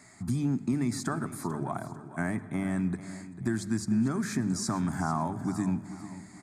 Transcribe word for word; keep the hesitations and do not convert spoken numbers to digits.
being in a startup for a while, right? And there's this notion somehow within